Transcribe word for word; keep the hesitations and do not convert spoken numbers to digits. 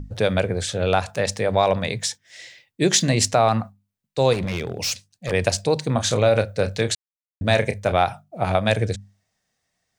työmerkitykselle lähteistä jo valmiiksi. Yksi niistä on toimijuus. Eli tässä tutkimuksessa on löydetty, että yksi merkittävä äh, merkitys